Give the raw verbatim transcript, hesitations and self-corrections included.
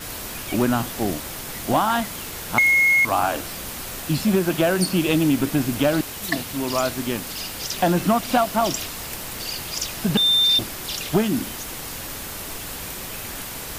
We're not full. Why? I rise. You see, there's a guaranteed enemy, but there's a guarantee that you will rise again. And it's not self-help. It's the win.